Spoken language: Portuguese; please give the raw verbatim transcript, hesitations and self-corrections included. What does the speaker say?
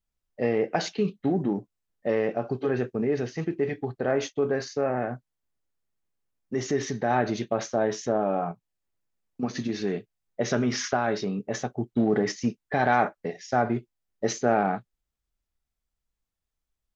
É, acho que em tudo, é, a cultura japonesa sempre teve por trás toda essa necessidade de passar essa, como se dizer, essa mensagem, essa cultura, esse caráter, sabe? Essa